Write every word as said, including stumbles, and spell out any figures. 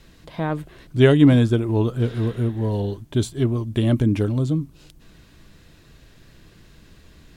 have. The argument is that it will it, it will just it will dampen journalism.